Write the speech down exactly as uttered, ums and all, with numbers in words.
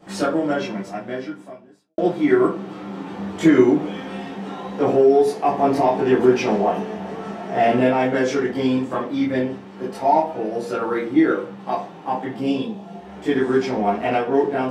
several measurements. I measured from this hole here to the holes up on top of the original one. And then I measured again from even the top holes that are right here, up, up again to the original one. And I wrote down